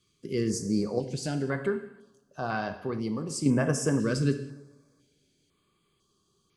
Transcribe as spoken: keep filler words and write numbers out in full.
is the ultrasound director uh, for the emergency medicine resident